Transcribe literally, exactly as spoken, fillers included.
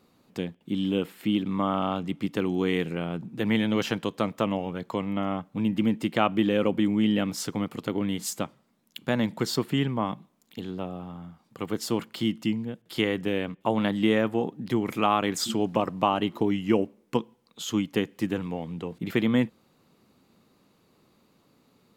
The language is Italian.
il film di Peter Weir del millenovecentottantanove con un indimenticabile Robin Williams come protagonista. Bene, in questo film il professor Keating chiede a un allievo di urlare il suo barbarico yop sui tetti del mondo. I riferimenti